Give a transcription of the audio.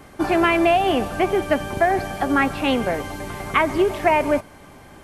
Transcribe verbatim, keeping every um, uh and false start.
To my maze, this is the first of my chambers. As you tread with